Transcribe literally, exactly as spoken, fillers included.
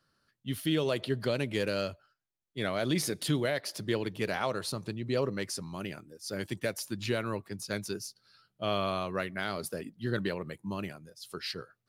you feel like you're going to get a, you know, at least a two X to be able to get out or something, you'd be able to make some money on this. I think that's the general consensus uh, right now, is that you're going to be able to make money on this for sure.